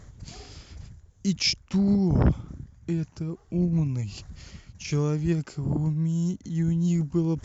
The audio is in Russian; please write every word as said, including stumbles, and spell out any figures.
И что это умный человек в уме, и у них было